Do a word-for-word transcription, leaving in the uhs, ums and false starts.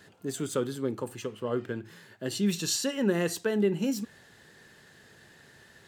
This was so. This is when coffee shops were open, and she was just sitting there spending his